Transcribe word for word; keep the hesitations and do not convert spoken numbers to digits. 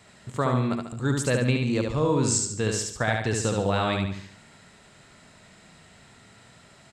from groups that maybe oppose this practice of allowing